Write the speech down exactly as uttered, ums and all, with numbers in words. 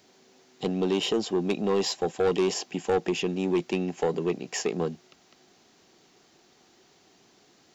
and Malaysians will make noise for four days before patiently waiting for the next statement.